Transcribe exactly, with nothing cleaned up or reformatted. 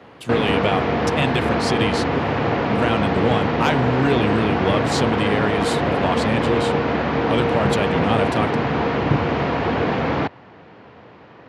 It's really about ten different cities round into one. I really, really love some of the areas of Los Angeles. Other parts I do not. I've talked